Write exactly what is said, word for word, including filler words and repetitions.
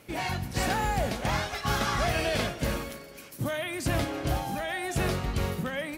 Say, wait a minute. Praise him, praise him, praise.